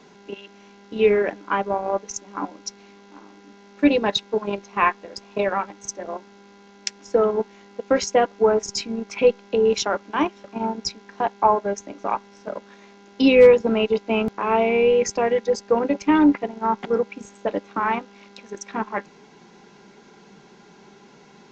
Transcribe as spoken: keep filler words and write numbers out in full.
the ear and eyeball, the snout, um, pretty much fully intact. There's hair on it still. So the first step was to take a sharp knife and to cut all those things off. So the ear is a major thing. I started just going to town, cutting off little pieces at a time, because it's kind of hard to